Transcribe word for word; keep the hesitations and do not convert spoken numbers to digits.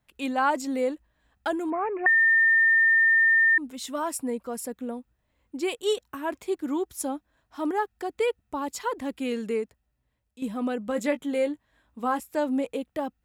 इलाज लेल अनुमान राशिक विश्वास नहि कऽ सकलहुँ जे ई आर्थिक रूपसँ हमरा कतेक पाछाँ धकेल देत। ई हमर बजट लेल वास्तवमे एकटा